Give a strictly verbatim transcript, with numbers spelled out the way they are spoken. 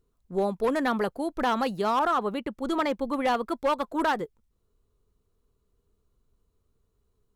உன் பொண்ணு நம்மள கூப்பிடாம யாரும் அவ வீட்டு புதுமனை புகுவிழாவுக்கு போகக் கூடாது.